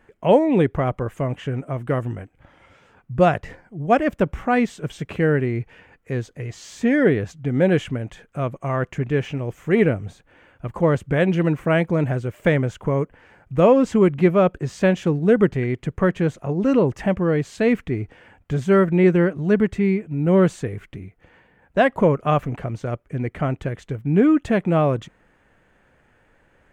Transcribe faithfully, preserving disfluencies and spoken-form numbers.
only proper function of government. But what if the price of security is a serious diminishment of our traditional freedoms? Of course, Benjamin Franklin has a famous quote, "Those who would give up essential liberty to purchase a little temporary safety deserve neither liberty nor safety." That quote often comes up in the context of new technology.